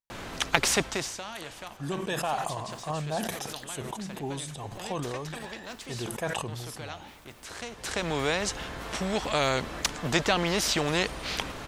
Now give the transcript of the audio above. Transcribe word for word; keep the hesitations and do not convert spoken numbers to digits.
accepter ça et à faire l'opéra en un acte se compose d'un prologue et de quatre mouvements. Dans ce cas-là est très très mauvaise pour euh, déterminer si on est